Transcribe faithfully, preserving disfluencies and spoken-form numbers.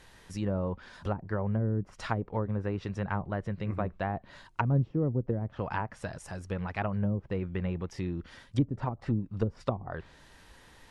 you know, Black Girl Nerds type organizations and outlets and things mm-hmm. like that. I'm unsure of what their actual access has been like. I don't know if they've been able to get to talk to the stars.